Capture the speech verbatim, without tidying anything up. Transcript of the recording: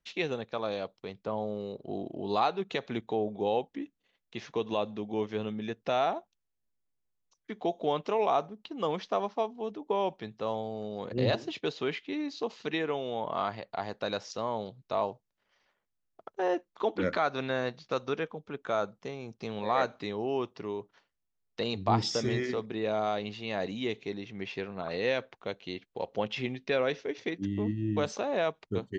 esquerda naquela época. Então, o, o lado que aplicou o golpe, que ficou do lado do governo militar, ficou contra o lado que não estava a favor do golpe. Então, Uhum. essas pessoas que sofreram a, re- a retaliação e tal. É É, complicado, né? Ditadura é complicado. Tem, tem um lado, é, tem outro. Tem parte também você. sobre a engenharia que eles mexeram na época, que tipo, a ponte Rio-Niterói foi feita com com Isso. essa época.